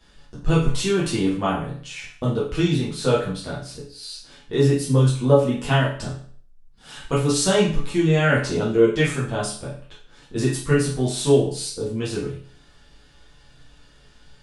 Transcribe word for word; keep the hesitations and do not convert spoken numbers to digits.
The perpetuity of marriage, under pleasing circumstances, is its most lovely character, but the same peculiarity under a different aspect is its principal source of misery.